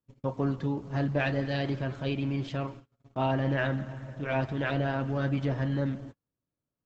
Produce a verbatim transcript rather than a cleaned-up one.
فقلت هل بعد ذلك الخير من شر؟ قال نعم، دعاة على أبواب جهنم.